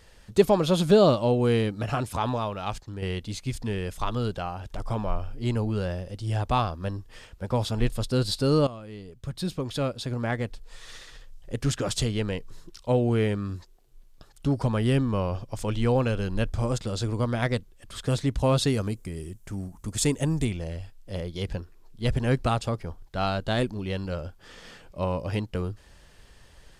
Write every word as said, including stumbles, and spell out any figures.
Det får man så serveret, og øh, man har en fremragende aften med de skiftende fremmede, der, der kommer ind og ud af, af de her barer. Man, man går sådan lidt fra sted til sted, og øh, på et tidspunkt, så, så kan du mærke, at, at du skal også tage hjem af. Og øh, du kommer hjem og, og får lige overnattet en nat på Oslo, og så kan du godt mærke, at, at du skal også lige prøve at se, om ikke øh, du, du kan se en anden del af, af Japan. Japan er jo ikke bare Tokyo. Der, der er alt muligt andet at, at, at hente derude.